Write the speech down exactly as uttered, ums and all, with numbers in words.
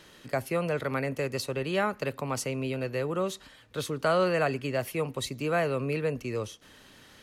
Del remanente de tesorería, tres coma seis millones de euros, resultado de la liquidación positiva de dos mil veintidós.